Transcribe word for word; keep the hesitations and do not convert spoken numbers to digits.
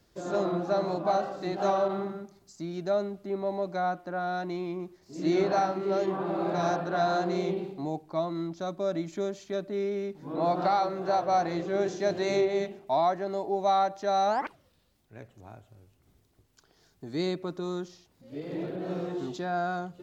samsamupathitam sidanti mama gatrani siram gatrani mukham cha parishusyati mukham cha parishusyati. Arjuna uvacha. Next verse. Vepatush Cha